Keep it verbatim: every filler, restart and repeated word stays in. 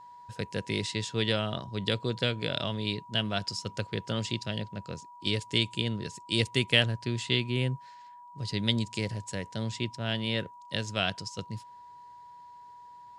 befektetés, és hogy, a, hogy gyakorlatilag ami nem változtattak, hogy a tanúsítványoknak az értékén, vagy az értékelhetőségén, vagy hogy mennyit kérhetsz egy tanúsítványért, ez változtatni.